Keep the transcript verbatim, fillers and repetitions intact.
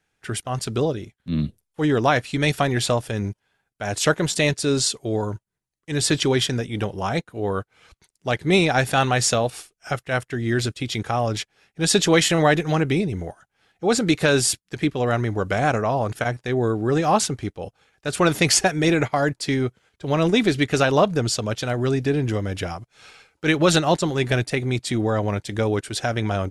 responsibility mm. for your life. You may find yourself in bad circumstances or in a situation that you don't like, or like me, I found myself after, after years of teaching college in a situation where I didn't want to be anymore. It wasn't because the people around me were bad at all. In fact, they were really awesome people. That's one of the things that made it hard to, to want to leave, is because I loved them so much and I really did enjoy my job. But it wasn't ultimately going to take me to where I wanted to go, which was having my own